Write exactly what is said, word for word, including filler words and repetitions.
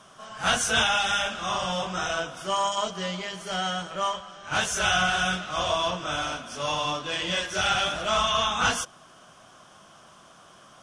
حسن آمد زاده زهرا، حسن آمد زاده زهرا.